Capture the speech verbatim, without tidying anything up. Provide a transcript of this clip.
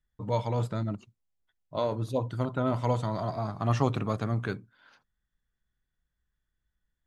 طب بقى خلاص تمام انا. اه بالظبط، فانا تمام خلاص، انا انا أنا شاطر بقى تمام كده.